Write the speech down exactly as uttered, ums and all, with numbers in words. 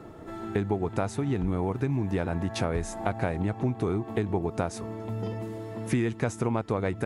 El Bogotazo y el nuevo orden mundial. Andy Chávez, academia punto edu, el Bogotazo. Fidel Castro mató a Gaitán.